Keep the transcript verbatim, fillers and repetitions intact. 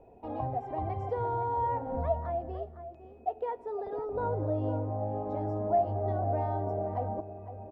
And your best friend next door. Hi, Ivy. It gets a little lonely. Just waiting around. I